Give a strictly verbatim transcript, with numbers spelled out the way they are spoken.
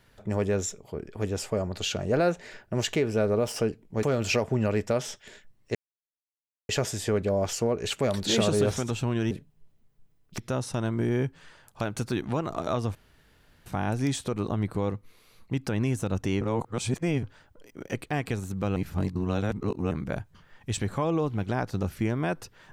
hogy ez, hogy, hogy ez folyamatosan jelez. Na most képzeld el azt, hogy, hogy folyamatosan hunyorítasz, és azt hiszi, hogy alszol, és folyamatosan... És azt, hogy folyamatosan hunyorítasz, hanem ő, hanem, tehát, hogy van az a fázis, tudod, amikor mit tudom, nézed a tévre, és elkezdesz bele a és még hallod, meg látod a filmet,